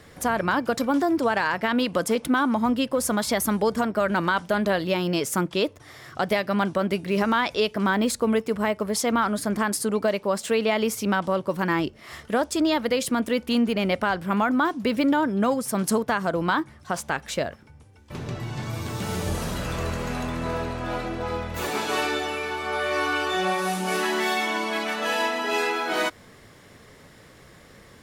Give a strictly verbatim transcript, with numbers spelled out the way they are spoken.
चारमा गठबन्धनद्वारा आगामी बजेटमा महँगीको समस्या सम्बोधन गर्न मापदण्ड ल्याइने संकेत। अध्यागमन बन्दी गृहमा एक मानिसको मृत्यु भएको विषयमा अनुसन्धान सुरु गरेको अस्ट्रेलियाली सीमा बलको भनाई। र चिनिया विदेश मन्त्री तीन दिने नेपाल भ्रमणमा विभिन्न नौ सम्झौताहरूमा हस्ताक्षर।